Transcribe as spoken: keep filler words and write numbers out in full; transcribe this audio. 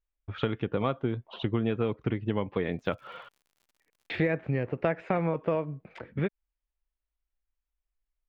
wszelkie tematy, szczególnie te, o których nie mam pojęcia. Świetnie, to tak samo to... Wy...